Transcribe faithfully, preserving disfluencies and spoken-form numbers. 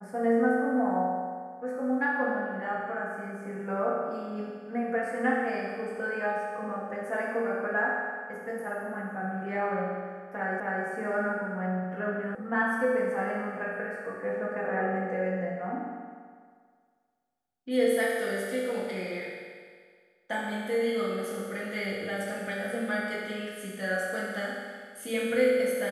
razón, es más como, pues, como una comunidad, por así decirlo, y me impresiona que justo digas como pensar en Coca-Cola es pensar como en familia o en tradi tradición o como en reunión, más que pensar en un refresco, que es lo que realmente venden, ¿no? Sí, exacto, es que como que también te digo, me sorprende las campañas de marketing, si te das cuenta, siempre están